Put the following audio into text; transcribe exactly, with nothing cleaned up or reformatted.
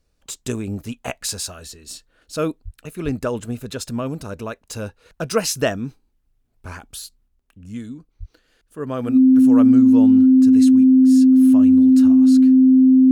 doing the exercises. So if you'll indulge me for just a moment, I'd like to address them, perhaps you, for a moment before I move on to this week's final task.